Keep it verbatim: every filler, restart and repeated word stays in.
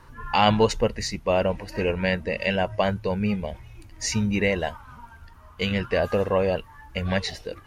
Ambos participaron posteriormente en la pantomima "Cinderella" en el Teatro Royal en Mánchester.